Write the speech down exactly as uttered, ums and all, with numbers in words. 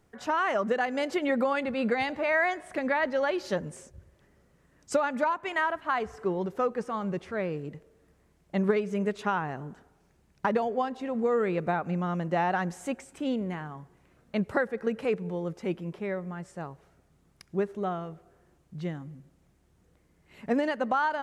child. Did I mention you're going to be grandparents? Congratulations. So I'm dropping out of high school to focus on the trade and raising the child. I don't want you to worry about me, Mom and Dad. I'm sixteen now and perfectly capable of taking care of myself. With love, Jim. And then at the bottom